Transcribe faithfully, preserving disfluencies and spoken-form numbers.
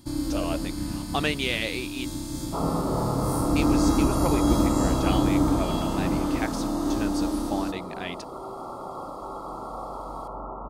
So I think, I mean, yeah, it, it, it was it was probably a good thing for a Darley and Cohen, or maybe a Caxton in terms of finding a